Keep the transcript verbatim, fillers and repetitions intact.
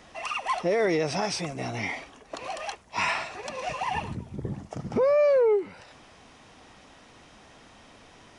There he is. I see him down there.